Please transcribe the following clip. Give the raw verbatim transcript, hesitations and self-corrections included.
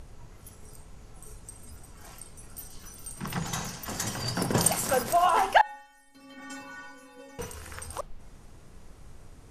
Yes, good boy.